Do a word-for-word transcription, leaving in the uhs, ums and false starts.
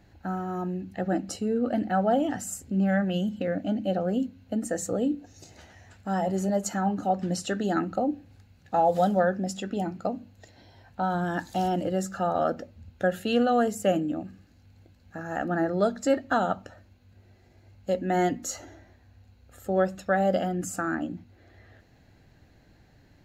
Um, I went to an L Y S near me here in Italy, in Sicily. Uh, it is in a town called Mister Bianco, all one word, Mister Bianco. Uh, and it is called Perfilo e Segno. Uh, when I looked it up, it meant for thread and sign.